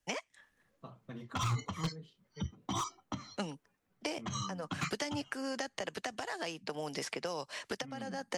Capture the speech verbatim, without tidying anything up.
ね。あ、肉うん。で、あの、豚肉だったら豚バラがいいと思うんですけど、豚バラだった